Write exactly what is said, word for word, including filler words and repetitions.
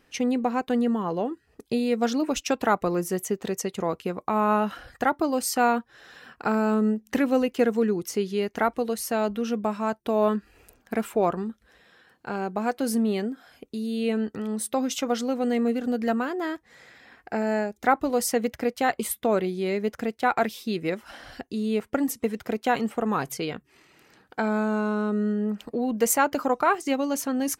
що ні багато, ні мало. І важливо, що трапилось за ці тридцять років. А трапилося е, три великі революції, трапилося дуже багато реформ, е, багато змін. І з того, що важливо, неймовірно для мене, е, трапилося відкриття історії, відкриття архівів і, в принципі, відкриття інформації. У десятих роках з'явилася низка